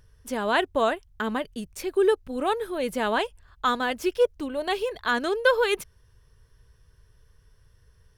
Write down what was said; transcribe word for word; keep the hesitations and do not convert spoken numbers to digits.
যাওয়ার পর আমার ইচ্ছেগুলো পূরণ হয়ে যাওয়ায় আমার যে কী তুলনাহীন আনন্দ হয়েছে!